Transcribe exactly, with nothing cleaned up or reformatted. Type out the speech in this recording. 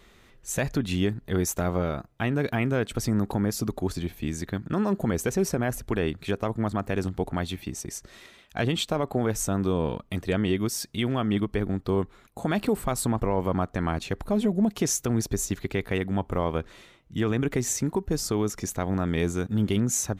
Certo dia, eu estava ainda, ainda tipo assim, no começo do curso de física. Não no começo, terceiro semestre por aí, que já estava com umas matérias um pouco mais difíceis. A gente estava conversando entre amigos e um amigo perguntou como é que eu faço uma prova matemática? Por causa de alguma questão específica que ia cair alguma prova. E eu lembro que as cinco pessoas que estavam na mesa, ninguém sabe,